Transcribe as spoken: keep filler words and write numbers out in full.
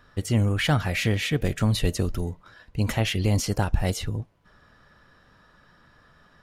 进入上海市市北中学就读，并开始练习打排球。